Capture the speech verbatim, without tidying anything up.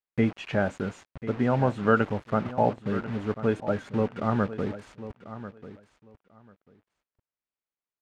H chassis, but the almost vertical front hull plate was replaced by sloped armor plates.